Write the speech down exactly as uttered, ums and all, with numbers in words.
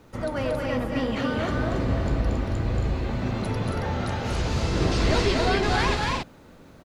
The way it's gonna be, huh? You'll be blown away.